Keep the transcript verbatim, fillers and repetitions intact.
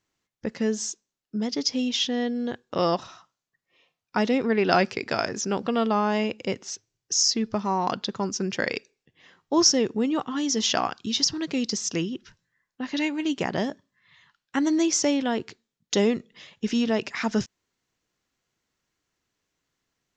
because meditation, ugh, I don't really like it, guys. Not gonna lie, it's super hard to concentrate. Also, when your eyes are shut, you just want to go to sleep. Like, I don't really get it. And then they say, like, don't, if you like have a